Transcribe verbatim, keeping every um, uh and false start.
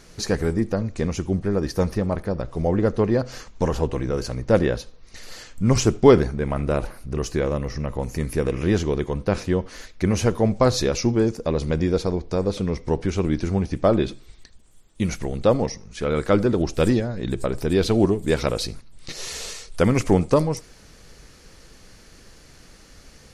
es que acreditan que no se cumple la distancia marcada como obligatoria por las autoridades sanitarias. No se puede demandar de los ciudadanos una conciencia del riesgo de contagio que no se acompase a su vez a las medidas adoptadas en los propios servicios municipales. Y nos preguntamos si al alcalde le gustaría y le parecería seguro viajar así. También nos preguntamos